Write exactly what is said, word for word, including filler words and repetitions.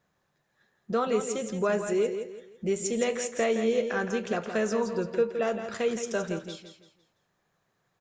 Dans les sites boisés, des silex taillés indiquent la présence de peuplades préhistoriques.